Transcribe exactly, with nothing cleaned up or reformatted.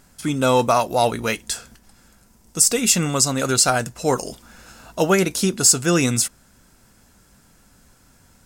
we know about while we wait. The station was on the other side of the portal, a way to keep the civilians